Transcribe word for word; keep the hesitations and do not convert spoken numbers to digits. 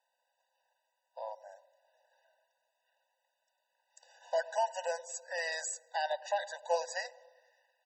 Amen. But confidence is an attractive quality.